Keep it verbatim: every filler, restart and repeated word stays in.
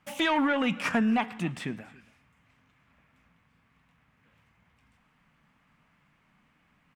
feel really connected to them.